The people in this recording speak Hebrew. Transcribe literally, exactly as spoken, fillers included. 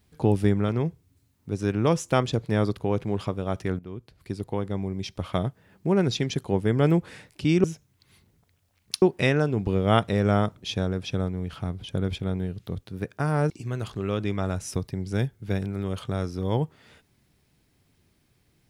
קרובים לנו, וזה לא סתם שהפנייה הזאת קורית מול חברת ילדות, כי זה קורה גם מול משפחה, מול אנשים שקרובים לנו, כאילו אין לנו ברירה אלא שהלב שלנו יכאב, שהלב שלנו ירטוט. ואז, אם אנחנו לא יודעים מה לעשות עם זה, ואין לנו איך לעזור,